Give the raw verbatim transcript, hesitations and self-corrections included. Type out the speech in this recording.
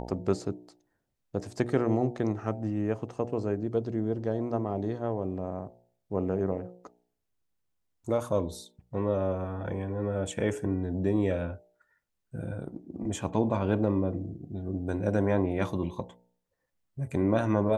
تتبسط. فتفتكر ممكن حد ياخد خطوة زي دي بدري ويرجع يندم عليها، ولا ولا ايه رأيك؟ لا خالص. انا يعني انا شايف ان الدنيا آه، مش هتوضح غير لما البني ادم يعني ياخد الخطوة. لكن مهما بقى